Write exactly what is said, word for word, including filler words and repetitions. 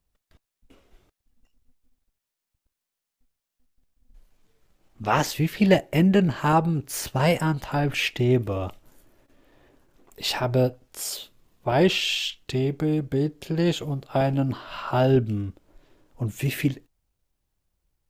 Was? Wie viele Enden haben zweieinhalb Stäbe? Ich habe zwei Stäbe bildlich und einen halben. Und wie viel